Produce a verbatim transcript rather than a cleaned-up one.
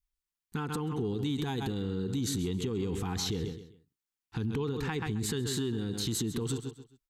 那中国历代的历史研究也有发现，很多的太平盛世呢，其实都是